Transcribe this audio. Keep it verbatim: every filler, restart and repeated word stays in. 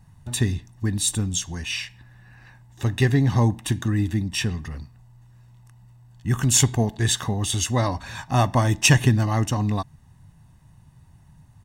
Winston's wish for giving hope to grieving children. You can support this cause as well uh, by checking them out online.